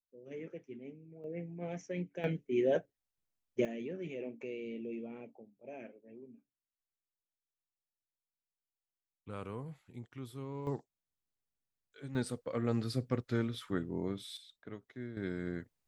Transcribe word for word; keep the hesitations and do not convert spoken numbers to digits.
Todos ellos que tienen, mueven masa en cantidad, ya ellos dijeron que lo iban a comprar de una. Claro, incluso en esa, pa- hablando de esa parte de los juegos, creo que